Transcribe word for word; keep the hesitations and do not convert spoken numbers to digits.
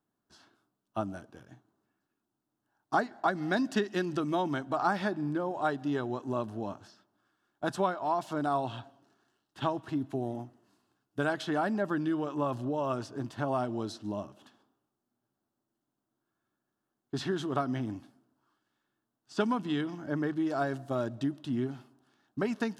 on that day. I, I meant it in the moment, but I had no idea what love was. That's why often I'll tell people that actually I never knew what love was until I was loved. Because here's what I mean. Some of you, and maybe I've uh, duped you, may think